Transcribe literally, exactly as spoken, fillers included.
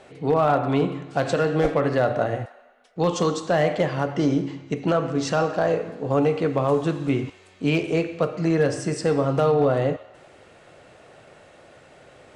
वो आदमी अचरज में पड़ जाता है। वो सोचता है कि हाथी इतना विशालकाय होने के बावजूद भी ये एक पतली रस्सी से बांधा हुआ है।